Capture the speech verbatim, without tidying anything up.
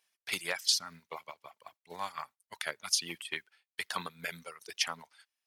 P D Fs and blah, blah, blah, blah, blah. Okay, that's YouTube. Become a member of the channel.